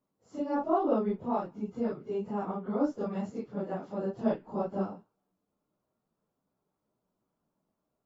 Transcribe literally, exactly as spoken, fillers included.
Singapore will report detailed data on gross domestic product for the third quarter.